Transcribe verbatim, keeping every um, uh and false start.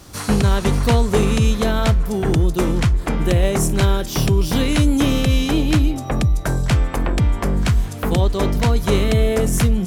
Навіть коли я буду десь на чужині, фото твоє зі мною